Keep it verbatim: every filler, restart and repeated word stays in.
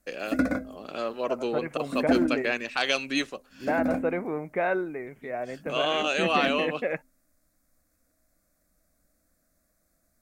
آه، برضه انت مصاريفه وخطيبتك مكلف. يعني حاجة نظيفة. لا انا صريفه مكلف يعني، انت فاهم. اه اوعى يابا.